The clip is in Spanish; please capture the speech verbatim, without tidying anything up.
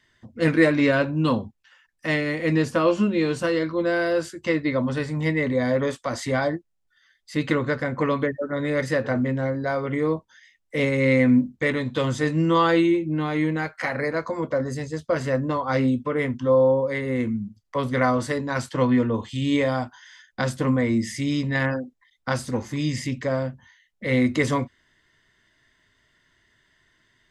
En realidad no. Eh, en Estados Unidos hay algunas que, digamos, es ingeniería aeroespacial. Sí, creo que acá en Colombia la universidad también la abrió, eh, pero entonces no hay, no hay una carrera como tal de ciencia espacial, no. Hay, por ejemplo, eh, posgrados en astrobiología, astromedicina, astrofísica, eh, que son